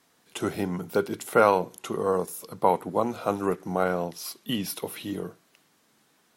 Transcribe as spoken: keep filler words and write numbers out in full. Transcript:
to him that it fell to earth about one hundred miles east of here.